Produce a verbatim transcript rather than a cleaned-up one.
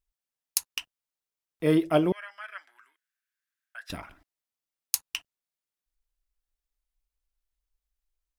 Ei alwora mar Rambulu rachar.